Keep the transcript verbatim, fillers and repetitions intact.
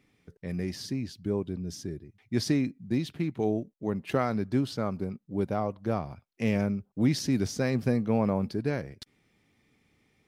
and they ceased building the city. You see, these people were trying to do something without God. And we see the same thing going on today.